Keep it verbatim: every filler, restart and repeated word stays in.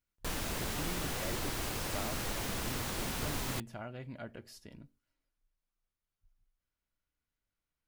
Der Film begleitet Stars und Entwicklern in zahlreichen Alltagsszenen.